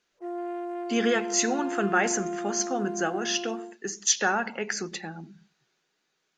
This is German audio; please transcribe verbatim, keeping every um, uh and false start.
Die Reaktion von weißem Phosphor mit Sauerstoff ist stark exotherm.